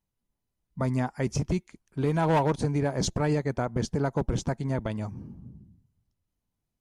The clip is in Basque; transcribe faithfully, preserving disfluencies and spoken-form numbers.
Baina, aitzitik, lehenago agortzen dira sprayak eta bestelako prestakinak baino.